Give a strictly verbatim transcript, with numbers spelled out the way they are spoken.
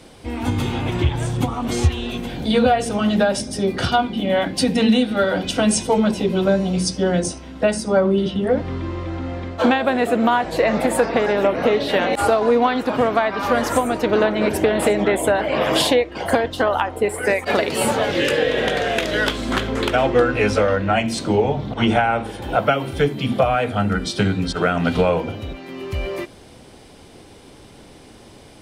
You guys wanted us to come here to deliver a transformative learning experience. That's why we're here. Melbourne is a much anticipated location, so we wanted to provide a transformative learning experience in this uh, chic, cultural, artistic place. Melbourne is our ninth school. We have about fifty-five hundred students around the globe.